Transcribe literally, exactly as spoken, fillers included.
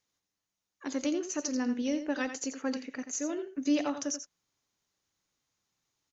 Allerdings hatte Lambiel bereits die Qualifikation wie auch das